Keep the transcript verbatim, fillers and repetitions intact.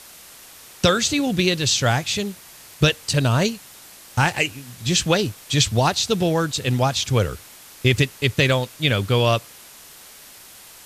Thursday will be a distraction, but tonight, I, I just wait. Just watch the boards and watch Twitter. If it if they don't, you know, go up